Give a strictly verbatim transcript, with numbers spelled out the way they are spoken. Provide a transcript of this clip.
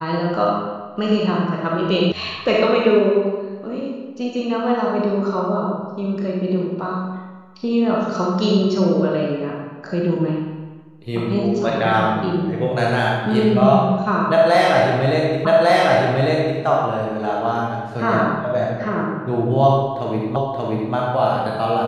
แล้วก็ไม่เคยทำค่ะทำไม่เป็นแต่ก็ไปดูเอ้ยจริงๆนะเวลาไปดูเขาแบบพิมเคยไปดูปะที่แบบเขากินโชว์อะไรอย่างเงี้ยเคยดูไหมประเภทฮิมดูประจสอนเขากินำไอ้พวกนั้นอ่ะอืมฮิมก็ค่ะแรกๆอ่ะฮิมไม่เล่นแรกๆอ่ะฮิมไม่เล่นติ๊กต็อกเลยเวลาว่างอ่ะส่วนใหค่ะญ่ก็แบบค่ะดูพวกทวิตมากกว่าแต่ตอนหลัง